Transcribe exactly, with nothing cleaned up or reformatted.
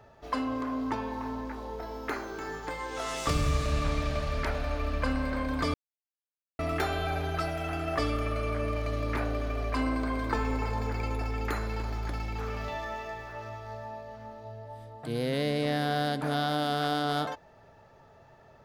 เจยธา